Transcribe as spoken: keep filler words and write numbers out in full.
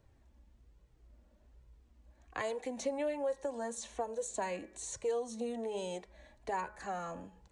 I am continuing with the list from the site skills you need dot com.